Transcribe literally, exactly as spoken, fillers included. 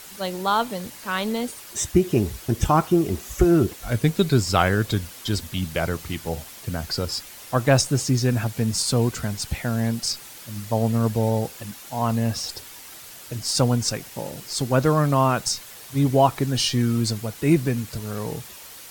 like love and kindness. Speaking and talking and food. I think the desire to just be better people connects us. Our guests this season have been so transparent and vulnerable and honest and so insightful. So whether or not we walk in the shoes of what they've been through,